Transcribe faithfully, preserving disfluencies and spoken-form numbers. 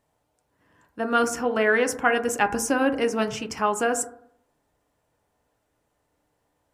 The most hilarious part of this episode is when she tells us